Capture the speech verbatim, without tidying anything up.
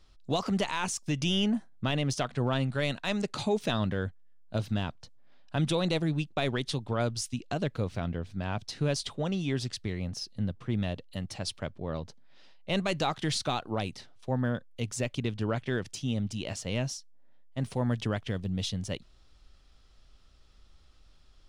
Welcome to Ask the Dean. My name is Doctor Ryan Gray, and I'm the co-founder of Mappd. I'm joined every week by Rachel Grubbs, the other co-founder of Mappd, who has twenty years experience in the pre-med and test prep world, and by Doctor Scott Wright, former executive director of T M D S A S and former director of admissions at